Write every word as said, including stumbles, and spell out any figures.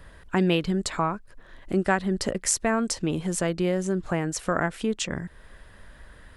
I made him talk and got him to expound to me his ideas and plans for our future.